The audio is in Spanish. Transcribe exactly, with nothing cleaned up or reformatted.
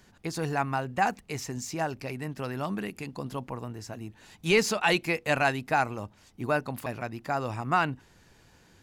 Eso es la maldad esencial que hay dentro del hombre que encontró por dónde salir. Y eso hay que erradicarlo. Igual como fue erradicado Hamán